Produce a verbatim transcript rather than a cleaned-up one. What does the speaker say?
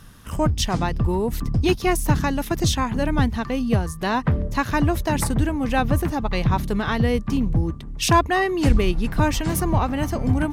خرد شود گفت یکی از تخلفات شهردار منطقه یازده تخلف در صدور مجوز طبقه هفتم علاءالدین بود. شبنم میربیگی کارشناس معاونت امور